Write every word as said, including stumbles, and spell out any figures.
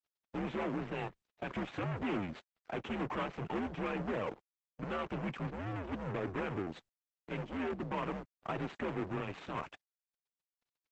The result was that, after some days, I came across an old dry well, the mouth of which was nearly hidden by brambles, and here at the bottom I discovered what I sought.